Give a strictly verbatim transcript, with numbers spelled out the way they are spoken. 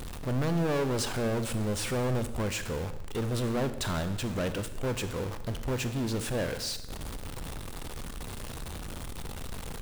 When Manuel was hurled from the throne of Portugal, it was a ripe time to write of Portugal and Portuguese affairs.